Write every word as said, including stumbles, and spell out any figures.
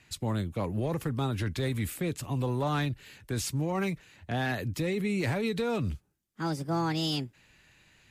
This morning we've got Waterford manager Davy Fitz on the line this morning. Uh, Davy, how are you doing? How's it going, Ian?